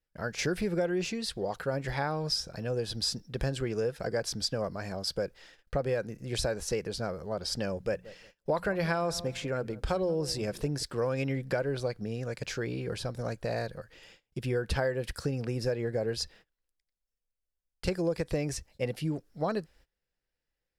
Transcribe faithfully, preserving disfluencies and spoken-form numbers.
aren't sure if you've got issues, walk around your house. I know there's some, depends where you live. I got some snow at my house, but probably on your side of the state, there's not a lot of snow. But walk around your house, make sure you don't have big puddles. You have things growing in your gutters like me, like a tree or something like that. Or if you're tired of cleaning leaves out of your gutters, take a look at things. And if you want to